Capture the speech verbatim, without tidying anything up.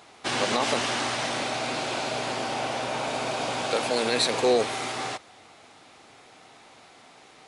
Got nothing. Definitely nice and cool.